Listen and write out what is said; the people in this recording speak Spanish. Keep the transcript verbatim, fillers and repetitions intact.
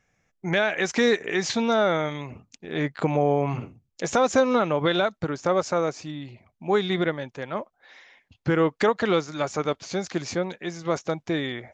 Mira, es que es una, eh, como, está basada en una novela, pero está basada así muy libremente, ¿no? Pero creo que los- las adaptaciones que le hicieron es bastante